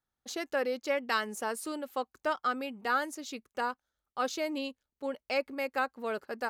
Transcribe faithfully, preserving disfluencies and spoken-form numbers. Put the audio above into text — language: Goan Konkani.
अशे तरेचे डान्सासून फक्त आमी डान्स शिकता अशें न्ही पूण एकामेकाक वळखता.